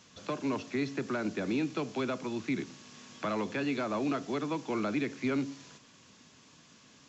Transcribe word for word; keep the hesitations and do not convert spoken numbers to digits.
trastornos que este planteamiento pueda producir, para lo que ha llegado a un acuerdo con la dirección